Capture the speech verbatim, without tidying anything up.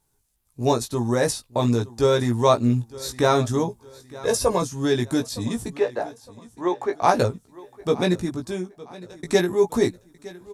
wants the rest on the dirty, rotten scoundrel. There's someone's really good to you. You forget that real quick. I don't, but many people do. You get it real quick.